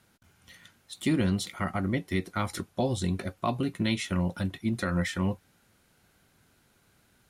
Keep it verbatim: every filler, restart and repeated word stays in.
Students are admitted after passing a public national and international